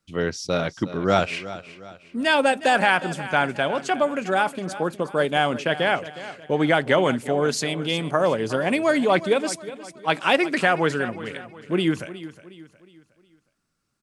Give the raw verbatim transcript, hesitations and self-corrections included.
versus uh, Cooper Rush. No, that, that happens from time to time. Let's jump over to DraftKings Sportsbook right now and check out what we got going for a same game parlay. Is there anywhere you like? Do you have a, like, I think the Cowboys are going to win. What do you think?